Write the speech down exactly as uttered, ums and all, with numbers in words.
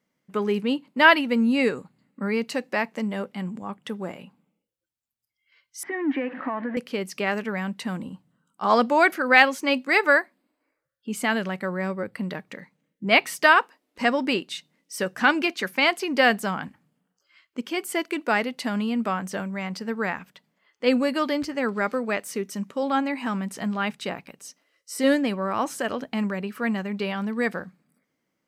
believe me, not even you." Maria took back the note and walked away. Soon Jake called to the kids gathered around Tony. "All aboard for Rattlesnake River." He sounded like a railroad conductor. "Next stop, Pebble Beach, so come get your fancy duds on." The kids said goodbye to Tony and Bonzo and ran to the raft. They wiggled into their rubber wetsuits and pulled on their helmets and life jackets. Soon they were all settled and ready for another day on the river.